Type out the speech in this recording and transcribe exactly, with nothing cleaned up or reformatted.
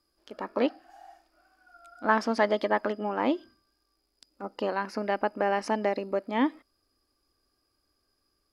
Kita klik. Langsung saja kita klik mulai. Oke, langsung dapat balasan dari botnya.